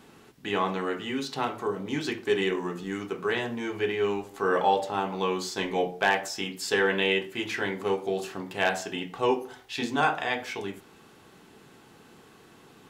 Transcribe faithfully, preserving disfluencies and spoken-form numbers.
Beyond the reviews, time for a music video review, the brand new video for All Time Low's single Backseat Serenade featuring vocals from Cassadee Pope. She's not actually